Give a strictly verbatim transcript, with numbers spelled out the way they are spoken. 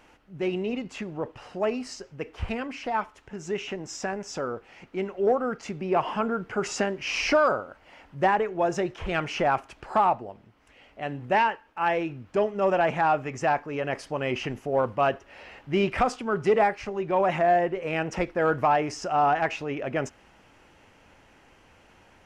they needed to replace the camshaft position sensor in order to be one hundred percent sure that it was a camshaft problem. And that I don't know that I have exactly an explanation for, but the customer did actually go ahead and take their advice, uh, actually against